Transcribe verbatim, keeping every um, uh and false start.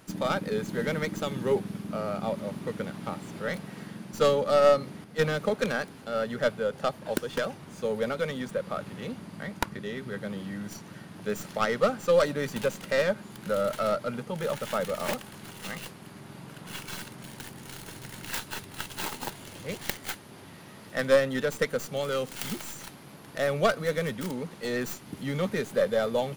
part is we're going to make some rope uh, out of coconut husk, right? So um, in a coconut, uh, you have the tough outer shell, so we're not going to use that part today, right? Today we're going to use this fiber. So what you do is you just tear the uh, a little bit of the fiber out, right? Okay. And then you just take a small little piece, and what we're going to do is, you notice that there are long